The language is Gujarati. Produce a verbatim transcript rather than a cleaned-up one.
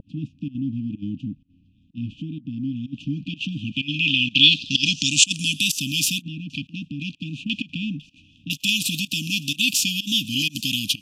સ્વસ્થ અનુભવી રહ્યો છું. આશ્ચર્ય પામી રહ્યો છું કે શું હોટલની લોન્ડ્રી મારી પરિષદ માટે સમયસર મારા કપડાં પરત કરશે કે કેમ? અત્યાર સુધી તેમણે દરેક સેવામાં વિલંબ કર્યો છે.